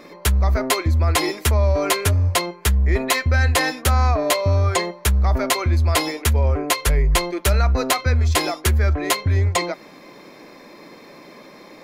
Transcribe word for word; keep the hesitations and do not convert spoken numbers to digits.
Cafe policeman win fall. Independent boy. Cafe policeman win fall. Hey, tout dans la peau tapé Michel a fait bling bling.